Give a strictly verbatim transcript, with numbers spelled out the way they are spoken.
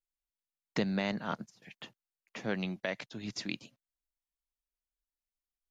the man answered, turning back to his reading.